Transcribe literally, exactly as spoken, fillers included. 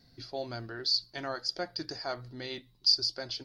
full members, and are expected to have made suspension